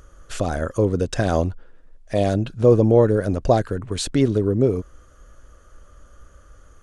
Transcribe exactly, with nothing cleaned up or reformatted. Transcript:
fire over the town, and, though the mortar and the placard were speedily removed,